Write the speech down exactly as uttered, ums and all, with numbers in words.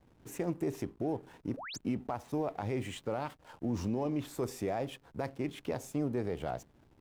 se antecipou e, e passou a registrar os nomes sociais daqueles que assim o desejassem.